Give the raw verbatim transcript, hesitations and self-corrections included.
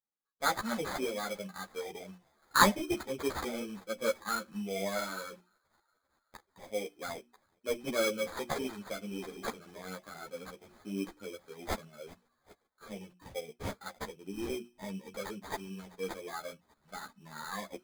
That's how I see a lot of them operating. I think it's interesting that there aren't more, like, like, you know, in the sixties and seventies, at least in America, there was like a huge proliferation of kind of cult activity, and it doesn't seem like there's a lot of that now. It